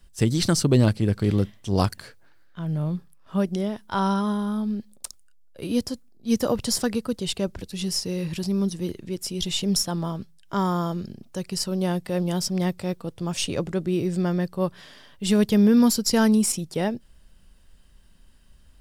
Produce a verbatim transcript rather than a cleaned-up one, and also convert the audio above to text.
Cítíš na sobě nějaký takovýhle tlak? Ano, hodně a je to, je to občas fakt jako těžké, protože si hrozně moc věcí řeším sama a taky jsou nějaké, měla jsem nějaké jako tmavší období i v mém jako životě mimo sociální sítě.